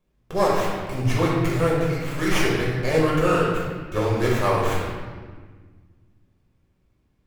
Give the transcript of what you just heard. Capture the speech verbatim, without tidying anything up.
Plus, enjoy guaranteed free shipping and returns. Don't miss out.